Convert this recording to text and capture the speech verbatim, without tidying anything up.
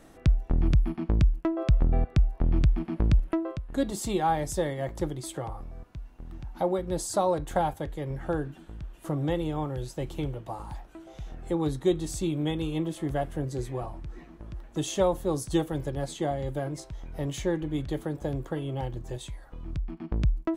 Good to see I S A activity strong. I witnessed solid traffic and heard from many owners they came to buy. It was good to see many industry veterans as well. The show feels different than S G I events and sure to be different than Print United this year.